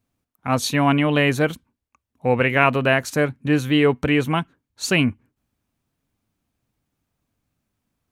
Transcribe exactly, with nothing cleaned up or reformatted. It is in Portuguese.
Acione o laser. Obrigado, Dexter. Desvie o prisma. Sim.